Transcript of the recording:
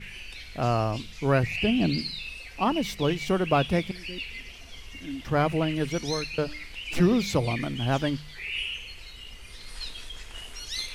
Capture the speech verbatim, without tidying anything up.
uh, resting, and honestly, sort of by taking and traveling, as it were, to Jerusalem and having